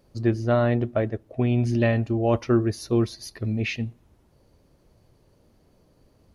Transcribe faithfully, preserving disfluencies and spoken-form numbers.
was designed by the Queensland Water Resources Commission.